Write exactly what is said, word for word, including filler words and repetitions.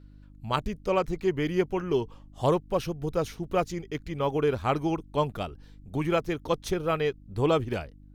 মাটির তলা থেকে বেরিয়ে পড়ল হরপ্পা সভ্যতার সুপ্রাচীন একটি নগরের হাড়গোড় কঙ্কাল, গুজরাতের কচ্ছের রানে ধোলাভিরায়